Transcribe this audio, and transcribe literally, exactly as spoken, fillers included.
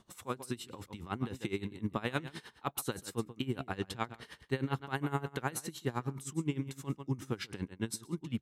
freut sich auf die Wanderferien in Bayern, abseits vom Ehealltag, der nach beinahe dreißig Jahren zunehmend von Unverständnis und Liebe